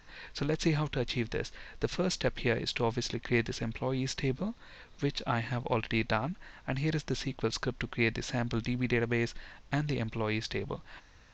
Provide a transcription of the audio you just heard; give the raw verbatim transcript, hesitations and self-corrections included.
So let's see how to achieve this. The first step here is to obviously create this employees table, which I have already done, and here is the S Q L script to create the sample D B database and the employees table.